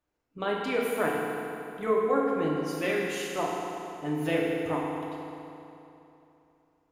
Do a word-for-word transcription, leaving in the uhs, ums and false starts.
My dear friend, your workman is very strong and very prompt.